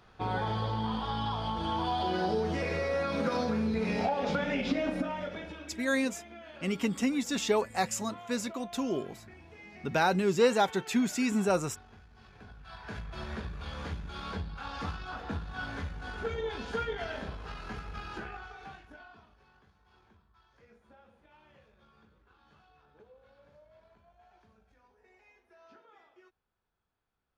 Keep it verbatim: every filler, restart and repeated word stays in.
Experience, and he continues to show excellent physical tools. The bad news is, after two seasons as a